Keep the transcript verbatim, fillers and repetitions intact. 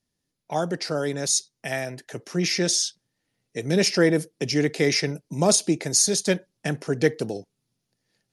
arbitrariness, and capricious. Administrative adjudication must be consistent and predictable.